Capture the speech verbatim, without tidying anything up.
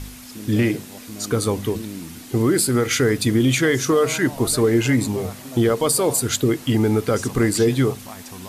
«Ли», — сказал тот, — «вы совершаете величайшую ошибку в своей жизни. Я опасался, что именно так и произойдет».